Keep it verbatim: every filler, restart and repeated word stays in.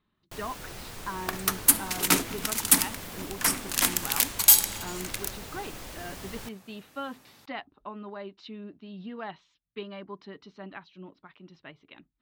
docked and um, did a bunch of tests and all things are going well, um, which is great. Uh, so this is the first step on the way to the U S being able to, to send astronauts back into space again.